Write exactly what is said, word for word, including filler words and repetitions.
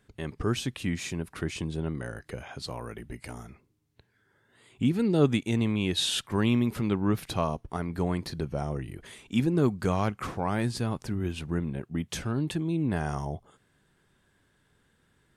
and persecution of Christians in America has already begun. Even though the enemy is screaming from the rooftop, "I'm going to devour you," even though God cries out through his remnant, "Return to me now,"